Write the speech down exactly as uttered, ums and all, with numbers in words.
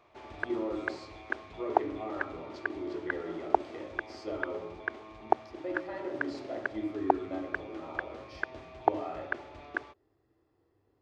Bjork's broken arm once when he was a very young kid. So they kind of respect you for your medical knowledge, but